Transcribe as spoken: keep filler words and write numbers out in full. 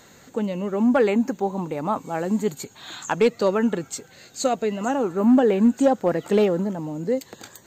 கொஞ்சம் ரொம்ப லென்த்து போக முடியாமல் வளைஞ்சிருச்சு, அப்படியே துவண்டுருச்சு. ஸோ அப்போ இந்த மாதிரி ரொம்ப லென்த்தியாக போகிற கிளையை வந்து நம்ம வந்து